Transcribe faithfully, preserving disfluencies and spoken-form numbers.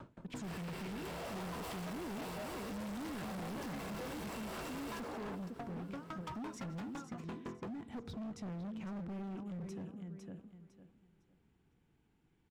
And that helps me to recalibrate and to, and to